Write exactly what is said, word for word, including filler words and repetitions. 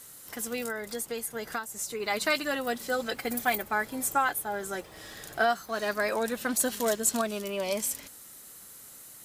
because we were just basically across the street. I tried to go to Woodfield but couldn't find a parking spot, so I was like, ugh, whatever. I ordered from Sephora this morning anyways.